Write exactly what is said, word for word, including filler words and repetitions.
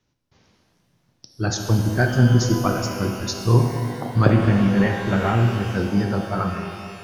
Les quantitats anticipades pel gestor meriten indret legal des del dia del pagament.